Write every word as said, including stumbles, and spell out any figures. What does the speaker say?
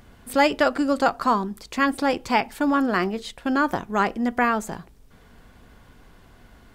Translate dot google dot com to translate text from one language to another right in the browser.